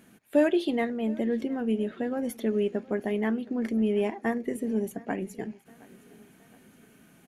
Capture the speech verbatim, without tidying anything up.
Fue originalmente el último videojuego distribuido por Dynamic Multimedia antes de su desaparición.